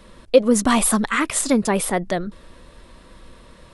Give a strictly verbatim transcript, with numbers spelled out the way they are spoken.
It was by some accident I said them.